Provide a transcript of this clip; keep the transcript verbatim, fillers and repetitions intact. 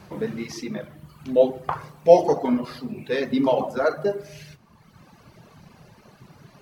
bellissime, mo- poco conosciute, di Mozart,